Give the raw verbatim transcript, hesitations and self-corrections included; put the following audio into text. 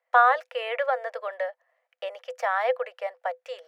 പാൽ കേടുവന്നതുകൊണ്ട് എനിക്ക് ചായ കുടിക്കാൻ പറ്റിയില്ല.